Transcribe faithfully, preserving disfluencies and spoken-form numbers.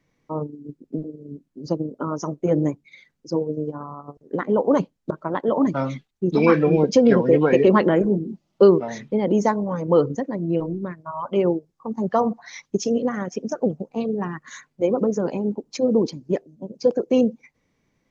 ờ, ừm, dòng ờ, dòng tiền này, rồi ờ, lãi lỗ này, báo cáo lãi lỗ này, Vâng, thì đúng các rồi, bạn đúng rồi, vẫn chưa nhìn được kiểu như cái vậy cái kế ấy. hoạch đấy thì ừ Vâng, nên là đi ra ngoài mở rất là nhiều nhưng mà nó đều không thành công. Thì chị nghĩ là chị cũng rất ủng hộ em là nếu mà bây giờ em cũng chưa đủ trải nghiệm, em cũng chưa tự tin,